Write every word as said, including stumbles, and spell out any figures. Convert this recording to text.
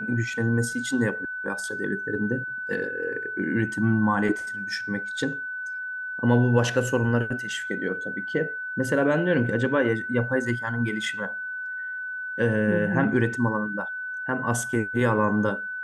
güçlenilmesi için de yapılıyor Asya devletlerinde. E, üretimin maliyetini düşürmek için. Ama bu başka sorunları teşvik ediyor tabii ki. Mesela ben diyorum ki acaba yapay zekanın gelişimi e, Hı hı. hem üretim alanında hem askeri alanda